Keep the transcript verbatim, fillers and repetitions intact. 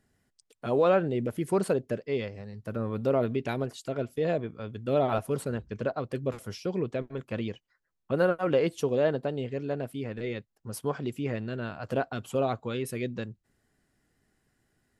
اولا يبقى في فرصه للترقيه، يعني انت لما بتدور على بيئه عمل تشتغل فيها بيبقى بتدور على فرصه انك تترقى وتكبر في الشغل وتعمل كارير. فانا لو لقيت شغلانه تانية غير اللي انا فيها ديت مسموح لي فيها ان انا اترقى بسرعه كويسه جدا